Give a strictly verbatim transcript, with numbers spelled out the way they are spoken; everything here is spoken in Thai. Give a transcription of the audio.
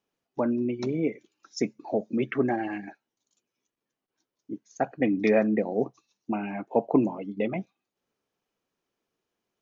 วันนี้สิบหกมิถุนาอีกสักหนึ่งเดือนเดี๋ยวมาพบคุณหมออีกได้ไหม